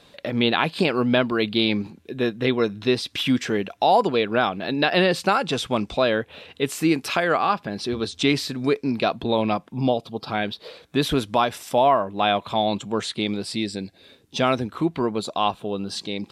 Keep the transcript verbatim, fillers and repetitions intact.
I mean, I can't remember a game that they were this putrid all the way around. And, and it's not just one player. It's the entire offense. It was Jason Witten got blown up multiple times. This was by far Lyle Collins' worst game of the season. Jonathan Cooper was awful in this game.